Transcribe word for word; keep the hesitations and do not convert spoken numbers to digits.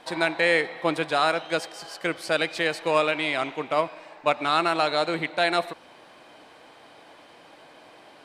వచ్చిందంటే కొంచెం జాగ్రత్తగా స్క్రిప్ట్ సెలెక్ట్ చేసుకోవాలని అనుకుంటాం. బట్ నాన్న అలా కాదు, హిట్ అయినా